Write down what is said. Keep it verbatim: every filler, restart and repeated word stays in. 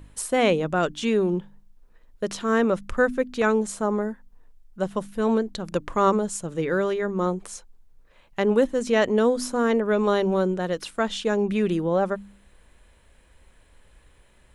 say about June, the time of perfect young summer, the fulfillment of the promise of the earlier months, and with as yet no sign to remind one that its fresh young beauty will ever